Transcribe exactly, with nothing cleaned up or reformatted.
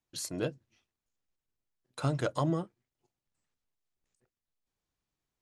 içerisinde. Kanka ama